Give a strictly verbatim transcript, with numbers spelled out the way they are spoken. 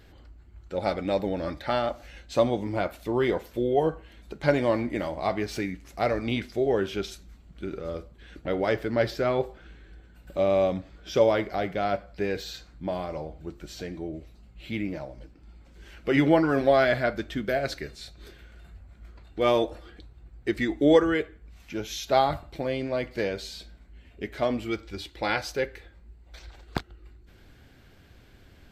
They'll have another one on top. Some of them have three or four, depending on, you know, obviously I don't need four. It's just uh, my wife and myself. Um, so I, I got this model with the single heating element. But you're wondering why I have the two baskets. Well, if you order it just stock plain like this, it comes with this plastic